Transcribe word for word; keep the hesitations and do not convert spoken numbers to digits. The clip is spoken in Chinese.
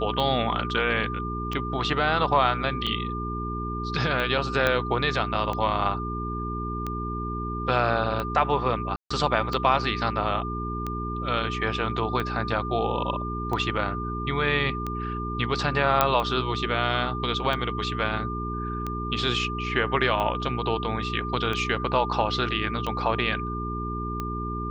活动啊之类的。就补习班的话，那你呃要是在国内长大的话，呃大部分吧，至少百分之八十以上的呃学生都会参加过补习班，因为你不参加老师的补习班或者是外面的补习班，你是学不了这么多东西，或者学不到考试里那种考点的。